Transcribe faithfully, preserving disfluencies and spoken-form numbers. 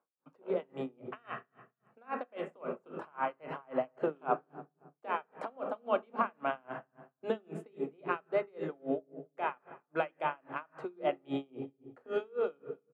เรียนนี้อ่ะน่าจะเป็นส่วนสุดท้ายท้ายๆแหละคือจากทั้งหมดทั้งมวลที่ผ่านมาหนึ่งสิ่งที่อัพได้เรียนรู้กับรายการ Up to and Me คือ